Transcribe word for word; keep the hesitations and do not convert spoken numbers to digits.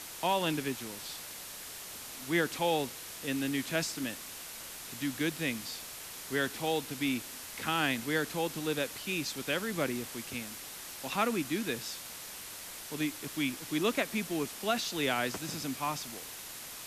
all individuals. We are told in the New Testament to do good things. We are told to be kind. We are told to live at peace with everybody if we can. Well, how do we do this? Well, the, if we if we look at people with fleshly eyes, this is impossible.